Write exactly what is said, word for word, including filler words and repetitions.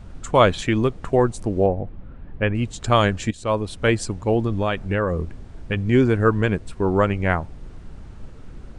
Twice she looked towards the wall, and each time she saw the space of golden light narrowed, and knew that her minutes were running out.